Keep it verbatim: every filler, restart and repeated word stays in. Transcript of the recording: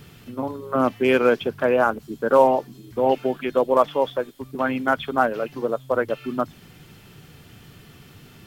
non per cercare altri, però dopo che dopo la sosta di tutti i anni in nazionale la Juve è la squadra che ha più nazionale